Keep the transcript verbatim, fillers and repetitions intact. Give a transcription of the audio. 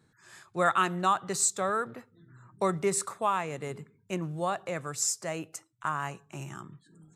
where I'm not disturbed or disquieted in whatever state I am.